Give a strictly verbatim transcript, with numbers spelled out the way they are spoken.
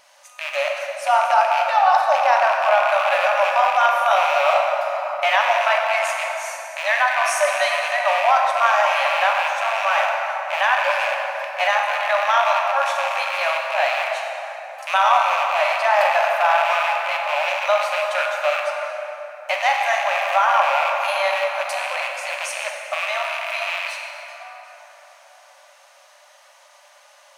So I thought, you know, I think I know what I'm going to do. I'm going to hold my phone up, and I'm going to make biscuits. They're not going to see me, but they're going to watch my hand, and I'm going to show them out. And I did. And I put it on my little personal video page. My own little page. I had about five hundred people on it, mostly church folks. And that thing went viral in two weeks. It was hit a million views.